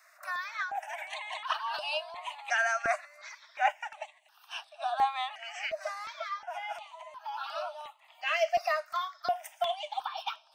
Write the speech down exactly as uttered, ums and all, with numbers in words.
Caramel. Caramel. Đây bây giờ con con con với tổ bảy đặt